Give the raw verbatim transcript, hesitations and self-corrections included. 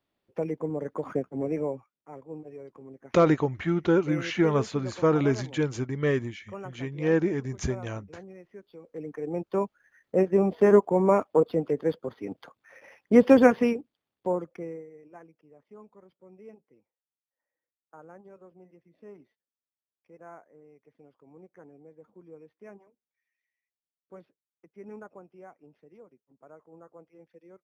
tal y como recoge, como digo, algún medio di comunicazione. Tali computer riuscivano a soddisfare le esigenze di medici, ingegneri ed insegnanti. Nel dieciocho el incremento es de un cero coma ochenta y tres por ciento. Y esto es así porque la liquidación correspondiente al año dos mil dieciséis, que era eh, que se nos comunica en el mes de julio de este año, pues tiene una cuantía inferior, y comparar con una cuantía inferior